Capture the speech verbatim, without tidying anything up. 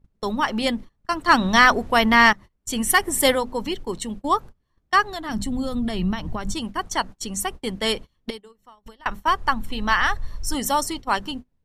tố ngoại biên, căng thẳng Nga-Ukraine, chính sách Zero Covid của Trung Quốc. Các ngân hàng trung ương đẩy mạnh quá trình thắt chặt chính sách tiền tệ để đối phó với lạm phát tăng phi mã, rủi ro suy thoái kinh